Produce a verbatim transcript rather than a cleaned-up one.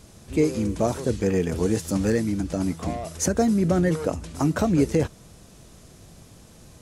Իմ բախտը բերել է, որ ես ծնվել եմ իմ ընտանիքում։ Սակայն մի բան էլ կա, անգամ եթե